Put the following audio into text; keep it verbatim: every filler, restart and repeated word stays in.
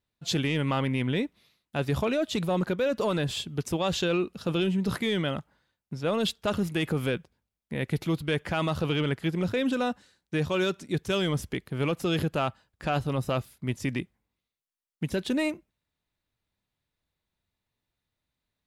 שלי, אם הם מאמינים לי, אז יכול להיות שהיא כבר מקבלת עונש בצורה של חברים שמתרחקים ממנה. זה עונש תכלס די כבד. כתלות בכמה החברים האלה קריטיים לחיים שלה, זה יכול להיות יותר ממספיק, ולא צריך את הכעס הנוסף מצידי. מצד שני,